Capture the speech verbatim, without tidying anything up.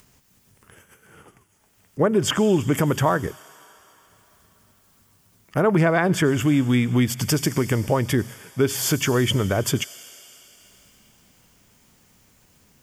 When did schools become a target? I know we have answers. We, we, we statistically can point to this situation and that situation.